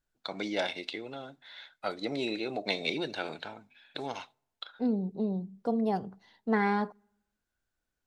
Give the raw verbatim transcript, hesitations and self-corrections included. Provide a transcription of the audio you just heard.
Còn bây giờ thì, kiểu, nó, ừ, giống như, kiểu, một ngày nghỉ bình thường thôi, đúng hông? Ừm, ừm, công nhận. Mà